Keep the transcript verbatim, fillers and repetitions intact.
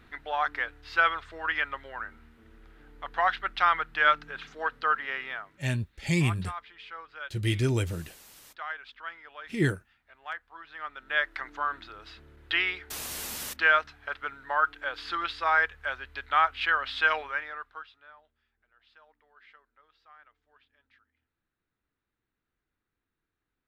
block at seven forty in the morning. Approximate time of death is four thirty a m And pained to be delivered. Died of strangulation. Here. And light bruising on the neck confirms this. D. Death has been marked as suicide as it did not share a cell with any other personnel, and their cell door showed no sign of forced entry.